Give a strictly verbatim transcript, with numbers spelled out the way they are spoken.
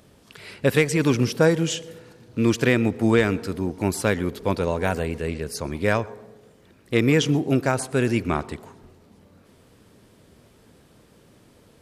A freguesia dos Mosteiros, no extremo poente do concelho de Ponta Delgada e da ilha de São Miguel, é mesmo um caso paradigmático.